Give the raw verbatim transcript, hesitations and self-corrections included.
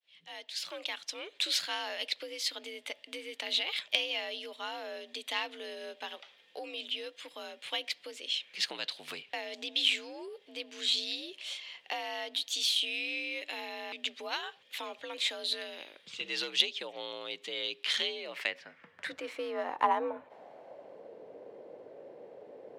Euh, tout sera en carton, tout sera euh, exposé sur des, éta- des étagères et il euh, y aura euh, des tables euh, par, au milieu pour, euh, pour exposer. Qu'est-ce qu'on va trouver ? euh, Des bijoux, des bougies, euh, du tissu, euh, du bois, enfin plein de choses. Euh. C'est des objets qui auront été créés en fait ? Tout est fait euh, à la main.